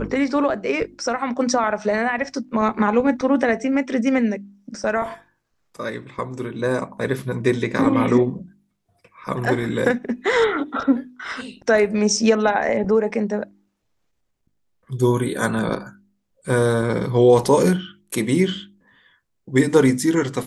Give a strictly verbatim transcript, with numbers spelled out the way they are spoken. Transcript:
قلت لي طوله قد ايه؟ بصراحة ما كنتش اعرف، لان انا عرفت م- معلومة طوله ثلاثين متر دي منك بصراحة. طيب الحمد لله عرفنا ندلك على معلومة. الحمد لله. طيب ماشي، يلا دورك انت بقى. دوري أنا بقى. آه هو طائر كبير وبيقدر يطير ارتفاع